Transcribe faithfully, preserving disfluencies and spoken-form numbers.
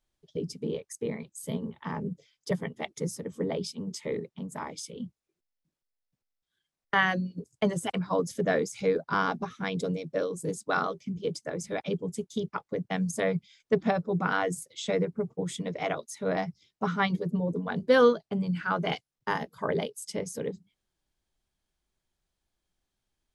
likely to be experiencing um, different factors sort of relating to anxiety. Um, and the same holds for those who are behind on their bills as well, compared to those who are able to keep up with them. So the purple bars show the proportion of adults who are behind with more than one bill, and then how that uh, correlates to sort of